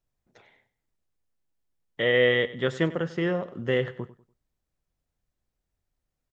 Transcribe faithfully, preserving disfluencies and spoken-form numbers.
Eh, yo siempre he sido de escuchar